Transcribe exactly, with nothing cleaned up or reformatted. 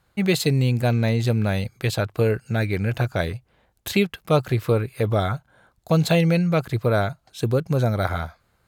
बेसेननि गाननाय-जोमनाय बेसादफोर नागिरनो थाखाय थ्रिफ्ट बाख्रिफोर एबा कनसाइनमेन्ट बाख्रिफोरा जोबोद मोजां राहा।